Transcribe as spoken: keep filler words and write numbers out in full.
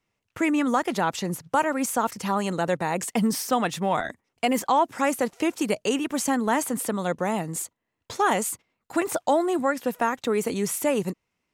premium luggage options, buttery soft Italian leather bags, and so much more. And is all priced at fifty to eighty percent less than similar brands. Plus, Quince only works with factories that use safe and